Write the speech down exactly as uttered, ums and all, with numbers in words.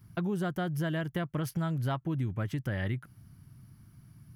लागू जातात जाल्यार त्या प्रस्नांक जापो दिवपाची तयारी